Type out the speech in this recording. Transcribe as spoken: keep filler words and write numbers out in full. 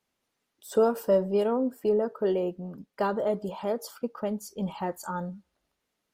Zur Verwirrung vieler Kollegen gab er die Herzfrequenz in Hertz an.